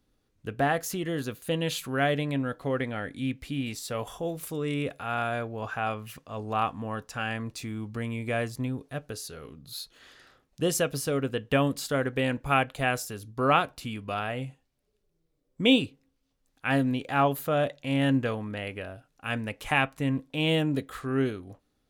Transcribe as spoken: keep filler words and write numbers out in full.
The Backseaters have finished writing and recording our E P, so hopefully I will have a lot more time to bring you guys new episodes. This episode of the Don't Start a Band podcast is brought to you by me. I am the Alpha and Omega. I'm the captain and the crew.